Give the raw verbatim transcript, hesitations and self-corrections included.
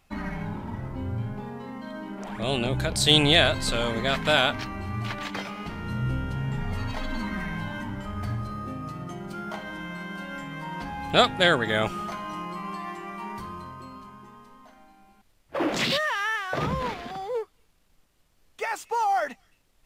Well, no cutscene yet, so we got that. Oh, there we go. Gaspard!